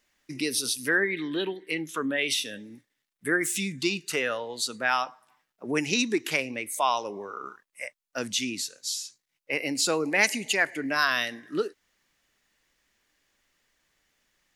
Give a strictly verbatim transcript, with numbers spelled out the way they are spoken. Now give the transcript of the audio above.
gives us very little information, very few details about when he became a follower of Jesus. And so in Matthew chapter nine, look,